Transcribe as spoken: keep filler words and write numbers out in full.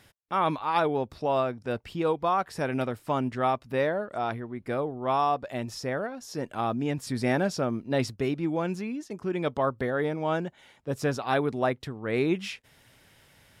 Um, I will plug the P O Box. Had another fun drop there. Uh, here we go. Rob and Sarah sent uh, me and Susanna some nice baby onesies, including a barbarian one that says, "I would like to rage."